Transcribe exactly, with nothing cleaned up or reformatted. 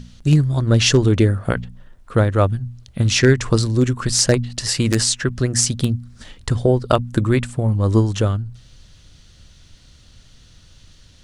"Lean on my shoulder, dear heart," cried Robin, and sure 'twas a ludicrous sight to see this stripling seeking to hold up the great form of Little John.